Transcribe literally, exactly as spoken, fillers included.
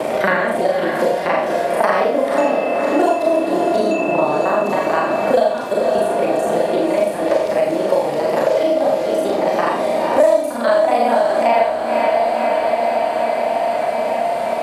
หาเสือหาเสือค่ะสายลูกทุ่งลูกทุ่งอินดี้หมอลำนะคะเพื่อมาฝึกที่จะเป็นศิลปินในสังกัดแกรมมี่โกลด์นะคะให้หน่วยที่สิบนะคะเริ่มสมัครได้เลย